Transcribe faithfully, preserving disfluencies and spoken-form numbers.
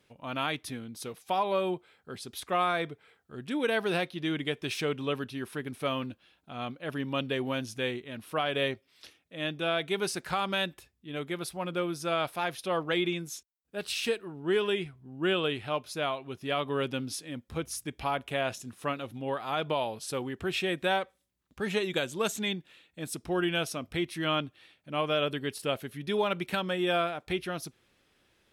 on iTunes. So follow or subscribe or do whatever the heck you do to get this show delivered to your friggin' phone um, every Monday, Wednesday, and Friday. And uh, give us a comment. You know, give us one of those uh, five-star ratings. That shit really, really helps out with the algorithms and puts the podcast in front of more eyeballs. So we appreciate that. Appreciate you guys listening and supporting us on Patreon and all that other good stuff. If you do want to become a, uh, a Patreon supporter,